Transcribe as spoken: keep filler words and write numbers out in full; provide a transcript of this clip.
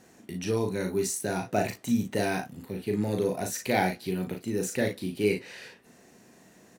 gioca questa partita in qualche modo a scacchi, una partita a scacchi che